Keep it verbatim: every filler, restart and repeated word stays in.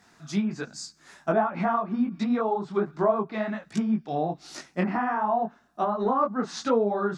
Jesus, about how he deals with broken people and how uh, love restores